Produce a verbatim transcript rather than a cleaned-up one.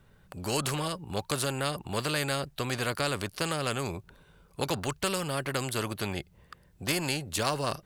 గోధుమ, మొక్కజొన్న మొదలైన తొమ్మిది రకాల విత్తనాలను ఒక బుట్టలో నాటడం జరుగుతుంది. దీన్ని జావా